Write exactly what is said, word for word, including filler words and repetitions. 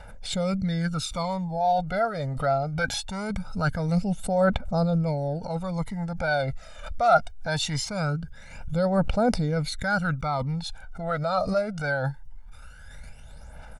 showed me the stone wall burying ground that stood like a little fort on a knoll overlooking the bay. But, as she said, there were plenty of scattered Bowdens who were not laid there.